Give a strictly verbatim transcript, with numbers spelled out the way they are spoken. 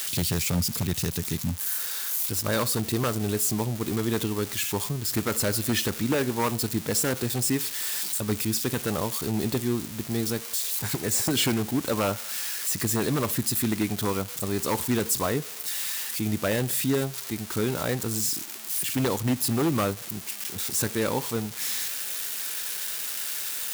gleiche Chancenqualität dagegen. Das war ja auch so ein Thema, also in den letzten Wochen wurde immer wieder darüber gesprochen, das Clipper sei so viel stabiler geworden, so viel besser defensiv, aber Griesbeck hat dann auch im Interview mit mir gesagt, es ist schön und gut, aber sie kassieren halt immer noch viel zu viele Gegentore, also jetzt auch wieder zwei, gegen die Bayern vier, gegen Köln eins, also es spielen ja auch nie zu null mal, und das sagt er ja auch, wenn